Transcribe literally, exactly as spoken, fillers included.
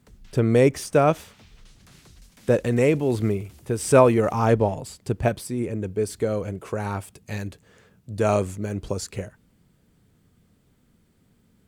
to make stuff that enables me to sell your eyeballs to Pepsi and Nabisco and Kraft and Dove Men Plus Care.